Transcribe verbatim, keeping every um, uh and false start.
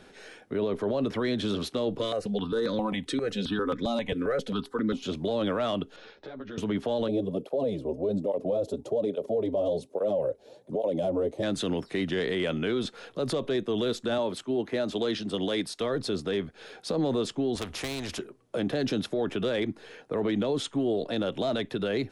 We look for one to three inches of snow possible today, already two inches here in Atlantic, and the rest of it's pretty much just blowing around. Temperatures will be falling into the twenties with winds northwest at twenty to forty miles per hour. Good morning, I'm Rick Hansen with K J A N News. Let's update the list now of school cancellations and late starts as they've some of the schools have changed intentions for today. There will be no school in Atlantic today.